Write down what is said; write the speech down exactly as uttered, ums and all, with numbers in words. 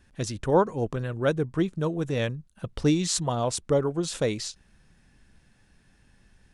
As he tore it open and read the brief note within, a pleased smile spread over his face.